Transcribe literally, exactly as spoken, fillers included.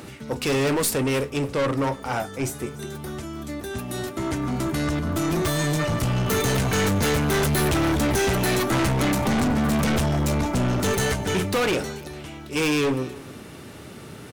o que debemos tener en torno a este tema. Victoria, eh,